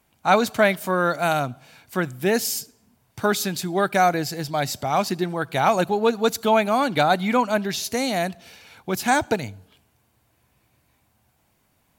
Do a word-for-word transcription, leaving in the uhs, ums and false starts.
I was praying for um, for this person to work out as, as my spouse. It didn't work out. Like, what, what's going on, God? You don't understand what's happening.